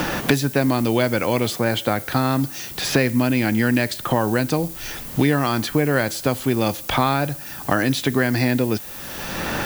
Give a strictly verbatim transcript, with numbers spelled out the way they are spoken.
Visit them on the web at autoslash dot com to save money on your next car rental. We are on Twitter at Stuff We Love Pod. Our Instagram handle is